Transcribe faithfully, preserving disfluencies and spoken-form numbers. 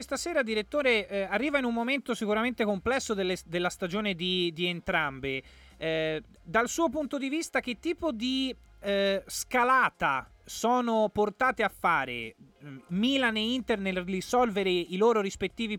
Stasera, direttore, eh, arriva in un momento sicuramente complesso delle, della stagione di, di entrambe. Eh, dal suo punto di vista, che tipo di eh, scalata sono portate a fare Milan e Inter nel risolvere i loro rispettivi